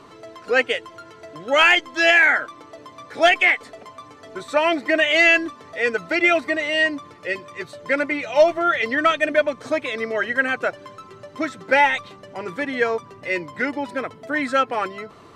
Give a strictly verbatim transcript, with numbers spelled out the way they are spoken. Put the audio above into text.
Click it. Right there. Click it. The song's gonna end and the video's gonna end and it's gonna be over and you're not gonna be able to click it anymore. You're gonna have to push back on the video and Google's gonna freeze up on you.